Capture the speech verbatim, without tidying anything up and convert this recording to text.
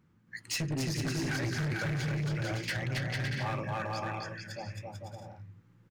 Activities